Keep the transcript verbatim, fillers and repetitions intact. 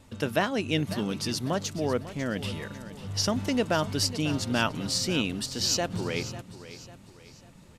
But the valley influence is much more apparent here. Something about the Steens Mountains seems to separate